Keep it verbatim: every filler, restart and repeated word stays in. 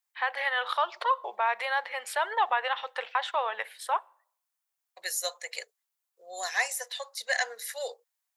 هدهن الخلطة وبعدين ادهن سمنة وبعدين احط الحشوة والف، صح؟ بالظبط كده. وعايزة تحطي بقى من فوق